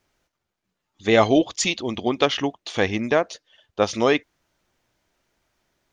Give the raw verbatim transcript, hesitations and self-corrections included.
Wer hochzieht und runterschluckt, verhindert, dass neue